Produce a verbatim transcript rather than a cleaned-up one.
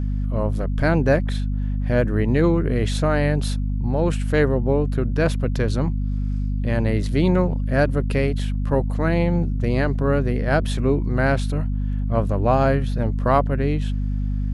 of appendix had renewed a science most favorable to despotism, and his venal advocates proclaimed the emperor the absolute master of the lives and properties